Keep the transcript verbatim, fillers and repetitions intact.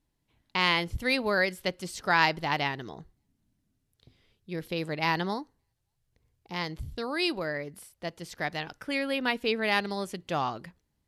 and three words that describe that animal. Your favorite animal, and three words that describe that animal. Clearly, my favorite animal is a dog.